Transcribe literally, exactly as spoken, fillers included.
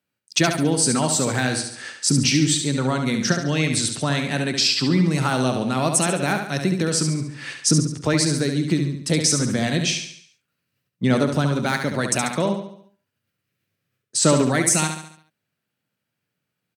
Jeff Wilson also has some juice in the run game. Trent Williams is playing at an extremely high level. Now, outside of that, I think there are some some places that you can take some advantage. You know, they're playing with a backup right tackle. So the right side,